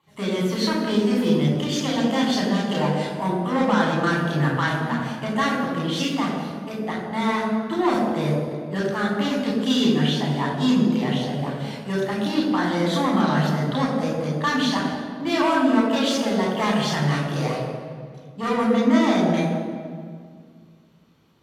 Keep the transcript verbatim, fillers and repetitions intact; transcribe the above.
Teille se sopii hyvin, että keskellä Kärsänmäkeä on globaali markkinapaikka. Ja tarkoitin sitä, että nämä tuotteet, jotka on tehty Kiinassa ja Intiassa ja jotka kilpailee suomalaisten tuotteiden kanssa, ne on jo keskellä Kärsänmäkeä, jolloin me näemme